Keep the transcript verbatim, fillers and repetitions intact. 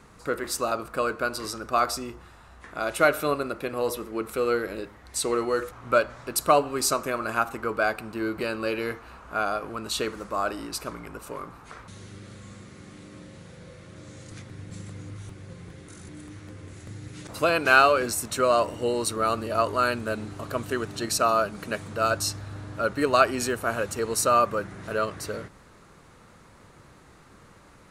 perfect slab of colored pencils and epoxy. Uh, I tried filling in the pinholes with wood filler and it sort of worked, but it's probably something I'm going to have to go back and do again later uh, when the shape of the body is coming into form. The plan now is to drill out holes around the outline, then I'll come through with the jigsaw and connect the dots. Uh, it'd be a lot easier if I had a table saw, but I don't, so